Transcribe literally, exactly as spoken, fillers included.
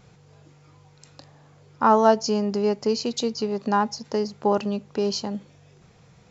аладдин две тысячи девятнадцатый сборник песен